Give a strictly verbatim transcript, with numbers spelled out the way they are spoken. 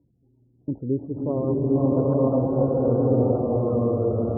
Introduce yourself.